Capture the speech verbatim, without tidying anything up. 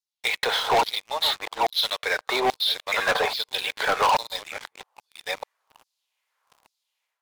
Estos últimos son operativos en la región del infrarrojo medio y demás.